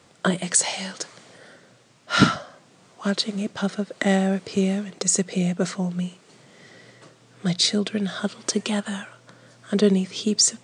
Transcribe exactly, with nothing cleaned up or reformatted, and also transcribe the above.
I exhaled, watching a puff of air appear and disappear before me. My children huddled together underneath heaps of